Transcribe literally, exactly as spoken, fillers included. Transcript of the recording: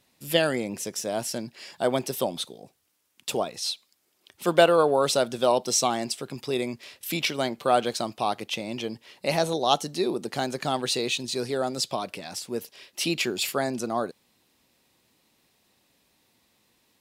varying success, and I went to film school. Twice. For better or worse, I've developed a science for completing feature-length projects on Pocket Change, and it has a lot to do with the kinds of conversations you'll hear on this podcast with teachers, friends, and artists.